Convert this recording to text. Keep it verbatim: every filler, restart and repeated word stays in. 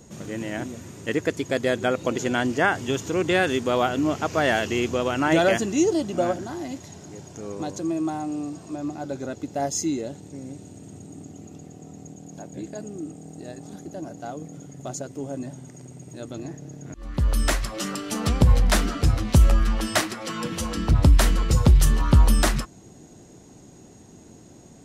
Begini ya. Iya. Jadi ketika dia dalam kondisi nanjak, justru dia dibawa apa ya, dibawa naik. Jalan ya? sendiri dibawa nah, naik. Gitu. Macam memang memang ada gravitasi ya. Hmm. Tapi kan ya itu kita nggak tahu bahasa Tuhan ya, ya bang ya.